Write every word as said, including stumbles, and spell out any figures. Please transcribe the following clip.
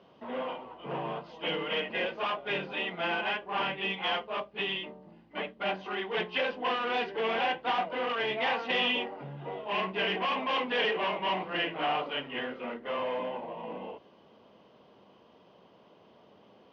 Student is a busy man at grinding out the P. Macbeth's three witches were as good at doctoring as he. Boom, diddy, boom, boom, diddy, boom, boom, three thousand years ago.